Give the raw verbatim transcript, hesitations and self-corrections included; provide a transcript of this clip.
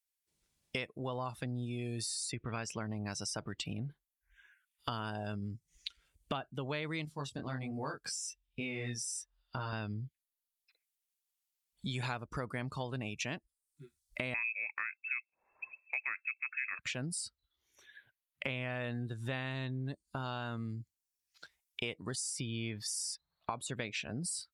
It will often use supervised learning as a subroutine. Um, but the way reinforcement learning works is um, you have a program called an agent and actions, and then um, it receives observations.